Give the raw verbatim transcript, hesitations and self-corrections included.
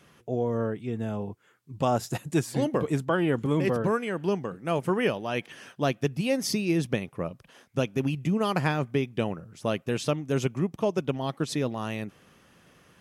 or, you know, bust at this. Bloomberg. It's Bernie or Bloomberg. It's Bernie or Bloomberg. No, for real. Like, like the D N C is bankrupt. Like, the, we do not have big donors. Like, there's some. There's a group called the Democracy Alliance.